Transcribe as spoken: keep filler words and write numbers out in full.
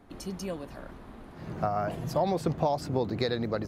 to deal with her. Uh, it's almost impossible to get anybody's